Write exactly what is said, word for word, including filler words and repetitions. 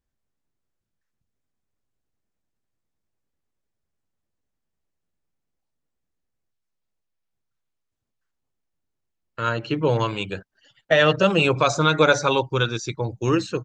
Ai, que bom, amiga. É, eu também, eu passando agora essa loucura desse concurso,